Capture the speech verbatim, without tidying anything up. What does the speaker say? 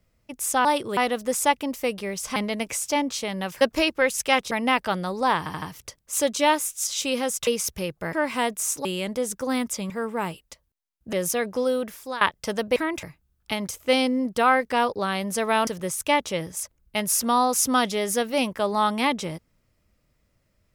slightly side of the second figure's head and an extension of the paper sketch her neck on the left suggests she has traced paper her head slightly and is glancing her right. The eyes are glued flat to the paper, and thin, dark outlines around of the sketches, and small smudges of ink along edges.